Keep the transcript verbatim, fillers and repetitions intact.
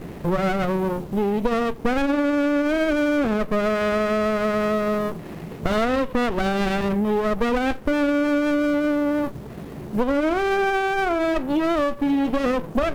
وأوجد طاقة أفلان وبلقى راديو في جسد